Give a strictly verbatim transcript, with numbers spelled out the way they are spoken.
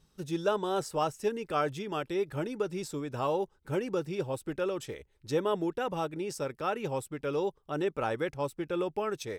જિલ્લામાં સ્વાસ્થ્યની કાળજી માટે ઘણી બધી સુવિધાઓ ઘણી બધી હોસ્પિટલો છે જેમાં મોટાભાગની સરકારી હોસ્પિટલો અને પ્રાઇવેટ હોસ્પિટલો પણ છે.